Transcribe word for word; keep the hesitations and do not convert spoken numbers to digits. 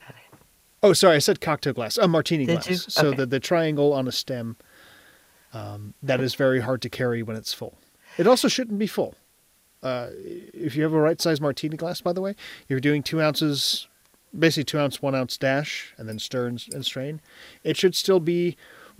Oh, sorry, I said cocktail glass. A martini Did glass. You? So okay. the, the triangle on a stem, um, that is very hard to carry when it's full. It also shouldn't be full. Uh, if you have a right-sized martini glass, by the way, you're doing two ounces, basically two ounce, one ounce dash, and then stir and, and strain. It should still be